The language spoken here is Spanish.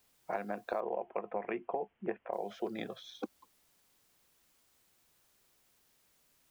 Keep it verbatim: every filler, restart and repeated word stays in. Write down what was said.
al mercado a Puerto Rico y Estados Unidos.